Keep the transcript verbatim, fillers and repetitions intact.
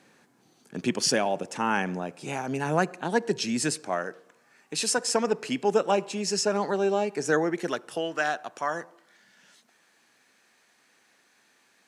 And people say all the time, like, yeah, I mean, I like I like the Jesus part. It's just like some of the people that like Jesus I don't really like. Is there a way we could like pull that apart?